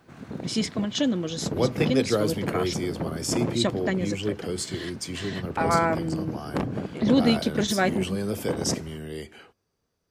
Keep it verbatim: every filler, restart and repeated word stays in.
Російська меншина може собі спокійно свалити красу. Все, питання закрите. А люди, які проживають